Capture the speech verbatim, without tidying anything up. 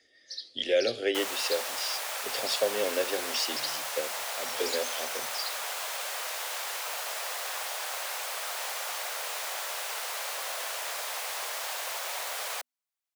Il est alors rayé du service et transformé en navire-musée visitable à Bremerhaven.